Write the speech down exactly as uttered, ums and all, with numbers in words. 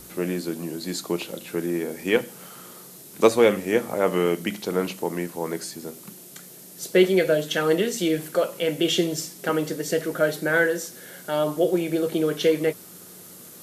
Really, the new this coach actually uh, here. That's why I'm here. I have a big challenge for me for next season. Speaking of those challenges, you've got ambitions coming to the Central Coast Mariners. Um, what will you be looking to achieve next?